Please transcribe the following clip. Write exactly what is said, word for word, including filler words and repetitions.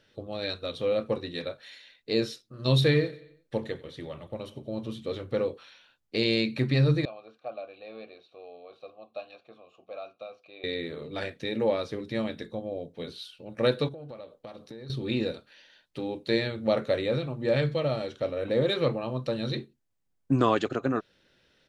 como de andar sobre la cordillera, es, no sé, porque pues igual no conozco como tu situación, pero eh, ¿qué piensas, digamos, de escalar el Everest o estas montañas que son súper altas, que la gente lo hace últimamente como pues un reto como para parte de su vida? ¿Tú te embarcarías en un viaje para escalar el Everest o alguna montaña así? No, yo creo que no.